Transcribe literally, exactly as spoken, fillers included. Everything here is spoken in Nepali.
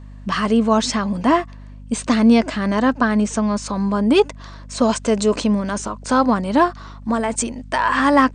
भारी वर्षा हुँदा स्थानीय खाना र पानीसँग सम्बन्धित स्वास्थ्य जोखिम हुन सक्छ भनेर मलाई चिन्ता लाग्छ।